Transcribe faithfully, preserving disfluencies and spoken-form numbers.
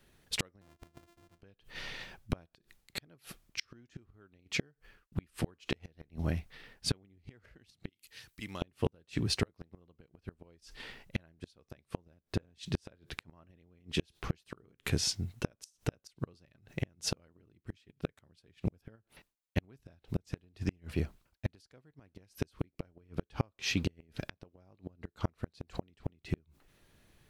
struggling a little bit, but kind of true to her nature, we forged ahead anyway. So when you hear her speak, be mindful that she was struggling a little bit with her voice, and I'm just so thankful that uh, she decided to come on anyway and just push through it, because that's that's Roseanne, and so I really appreciated that conversation with her. And with that, let's head into the interview. I discovered my guest this week by way of a talk she gave at the Wild Wonder Conference in twenty twenty-two.